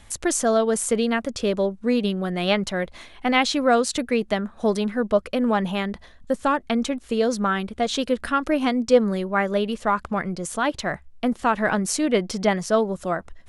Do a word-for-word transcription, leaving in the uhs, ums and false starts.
Priscilla was sitting at the table reading when they entered, and as she rose to greet them, holding her book in one hand, the thought entered Theo's mind that she could comprehend dimly why Lady Throckmorton disliked her, and thought her unsuited to Dennis Oglethorpe.